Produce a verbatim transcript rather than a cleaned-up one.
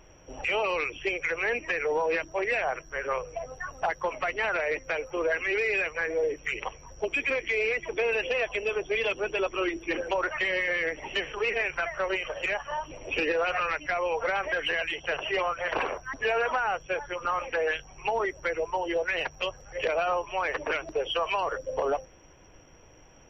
Yo simplemente lo voy a apoyar, pero acompañar a esta altura de mi vida es medio difícil. ¿Usted cree que es P D C a quien debe seguir al frente de la provincia? Porque si estuviera en la provincia se llevaron a cabo grandes realizaciones y además es un hombre muy pero muy honesto que ha dado muestras de su amor por la